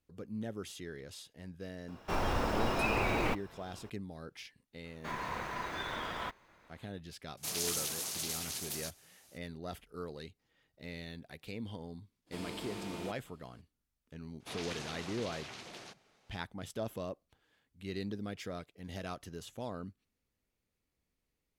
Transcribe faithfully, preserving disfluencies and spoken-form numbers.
but never serious. And then I went to the Year Classic in March, and I kind of just got bored of it, to be honest with you, and left early. And I came home, and my kids and my wife were gone. And so what did I do? I pack my stuff up, get into my truck, and head out to this farm.